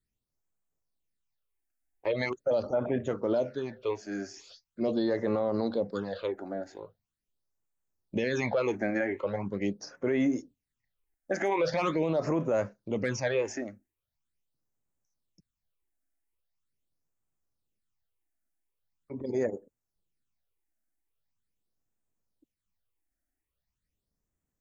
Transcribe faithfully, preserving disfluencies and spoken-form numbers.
A mí me gusta bastante el chocolate, entonces no te diría que no, nunca podría dejar de comer así. De vez en cuando tendría que comer un poquito. Pero y, es como mezclarlo con una fruta, lo pensaría así. ¿Tú qué dirías?